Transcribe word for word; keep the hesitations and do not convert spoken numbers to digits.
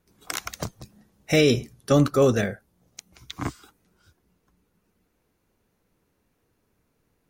Hey, don't go there.